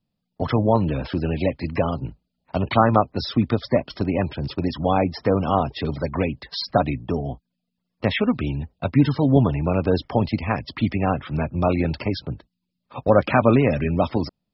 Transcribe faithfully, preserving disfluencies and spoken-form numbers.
What a wander through the neglected garden, and a climb up the sweep of steps to the entrance with its wide stone arch over the great, studded door. There should have been a beautiful woman in one of those pointed hats peeping out from that mullioned casement, or a cavalier in ruffles